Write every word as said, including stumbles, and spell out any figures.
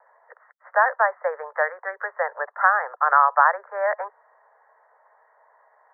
Start by saving thirty-three percent with Prime on all body care and